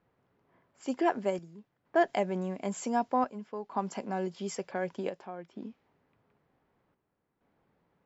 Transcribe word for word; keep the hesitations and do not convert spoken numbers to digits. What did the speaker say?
Siglap Valley, Third Avenue and Singapore Infocomm Technology Security Authority.